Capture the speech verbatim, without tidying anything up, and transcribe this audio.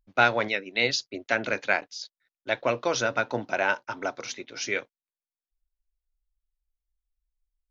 Va guanyar diners pintant retrats, la qual cosa va comparar amb la prostitució.